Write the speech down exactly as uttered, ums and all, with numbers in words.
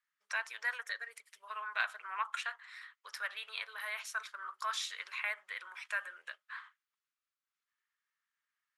بتاعتي، وده اللي تقدري تكتبه لهم بقى في المناقشة وتوريني ايه اللي هيحصل في النقاش الحاد المحتدم ده.